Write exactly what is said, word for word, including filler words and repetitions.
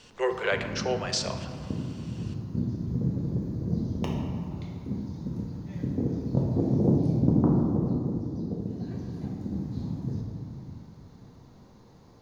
Nor could I control myself.